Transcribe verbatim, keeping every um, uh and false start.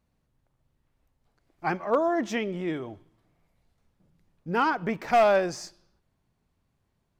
I'm urging you, not because